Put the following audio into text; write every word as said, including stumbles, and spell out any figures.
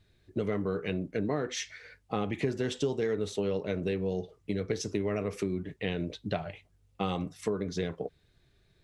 November and, and March, uh, because they're still there in the soil and they will, you know, basically run out of food and die, um, for an example.